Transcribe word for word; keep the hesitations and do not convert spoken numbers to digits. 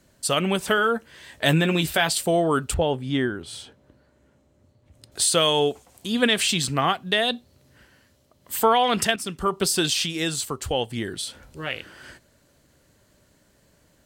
son with her, and then we fast forward twelve years. So even if she's not dead, for all intents and purposes, she is for twelve years. Right.